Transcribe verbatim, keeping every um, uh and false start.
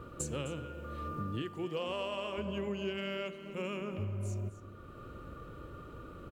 Никуда не уехать.